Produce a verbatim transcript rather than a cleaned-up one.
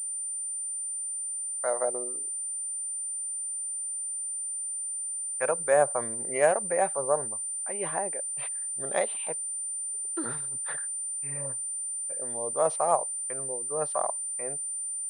ففال يا رب اعفى يا رب اعفى ظلمة، أي حاجة من أي حتّة. الموضوع صعب، الموضوع صعب، فاهم؟